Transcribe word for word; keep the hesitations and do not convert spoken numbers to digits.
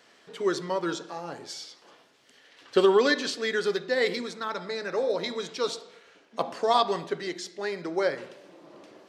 to his mother's eyes. To the religious leaders of the day, he was not a man at all. He was just a problem to be explained away.